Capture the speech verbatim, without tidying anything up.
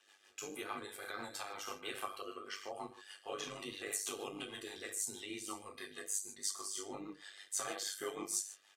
Du, wir haben in den vergangenen Tagen schon mehrfach darüber gesprochen. Heute nun die letzte Runde mit den letzten Lesungen und den letzten Diskussionen. Zeit für uns,